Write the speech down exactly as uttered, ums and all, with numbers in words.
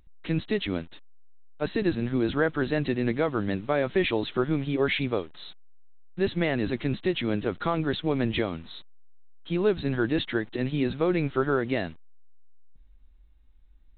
Constituent. A citizen who is represented in a government by officials for whom he or she votes. This man is a constituent of Congresswoman Jones. He lives in her district and he is voting for her again.